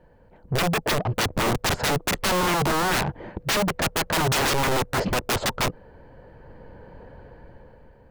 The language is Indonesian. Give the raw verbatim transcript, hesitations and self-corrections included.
mendukung empat puluh persen pertemuan dolar dan dikatakan bisa melepas pasukan